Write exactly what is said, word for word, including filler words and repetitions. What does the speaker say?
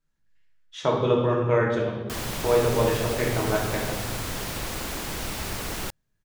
সবগুলো পূরণ করার জন্য। সবাই তো বলে স্বপ্নের দাম লাখ টাকা।